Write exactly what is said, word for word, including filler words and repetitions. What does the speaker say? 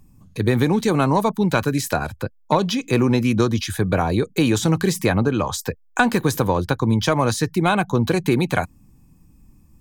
E benvenuti a una nuova puntata di Start. Oggi è lunedì dodici febbraio e io sono Cristiano Dell'Oste. Anche questa volta cominciamo la settimana con tre temi tratti.